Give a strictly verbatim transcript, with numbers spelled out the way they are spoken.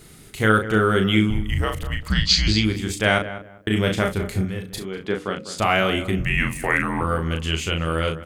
character, and you you have to be pretty choosy with your stat. Pretty much have to commit to a different style. You can be a fighter or a magician or a